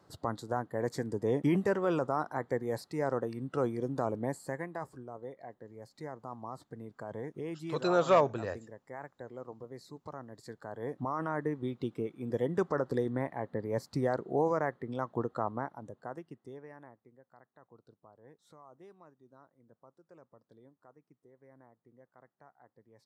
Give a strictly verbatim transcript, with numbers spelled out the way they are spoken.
Response தான் கிடைச்சிருந்தது. இன்டர்வெல்ல தான் actor எஸ்டிஆரோட intro இருந்தாலுமே செகண்ட் ஹாஃப் ஃபுல்லாவே ஆக்டர் எஸ்டிஆர் தான் மாஸ் பண்ணியிருக்காரு. ஏஜி அப்படிங்கிற கேரக்டர்ல ரொம்பவே சூப்பரா நடிச்சிருக்காரு. மாநாடு, விடிகே இந்த ரெண்டு படத்துலயுமே ஆக்டர் எஸ்டிஆர் ஓவர் ஆக்டிங்லாம் கொடுக்காம அந்த கதைக்கு தேவையான ஆக்டிங்கை கரெக்டா கொடுத்திருப்பாரு. ஸோ அதே மாதிரி தான் இந்த பத்து தலை படத்துலயும் கதைக்கு தேவையான ஆக்டிங்கை கரெக்டா ஆக்டர் எஸ்